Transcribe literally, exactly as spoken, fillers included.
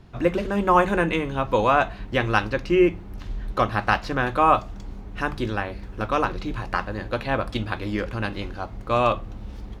เล็กๆน้อยๆเท่านั้นเองครับบอกว่าอย่างหลังจากที่ก่อนผ่าตัดใช่ไหมก็ห้ามกินอะไรแล้วก็หลังจากที่ผ่าตัดแล้วเนี่ยก็แค่แบบกินผักเยอะๆเท่านั้นเองครับก็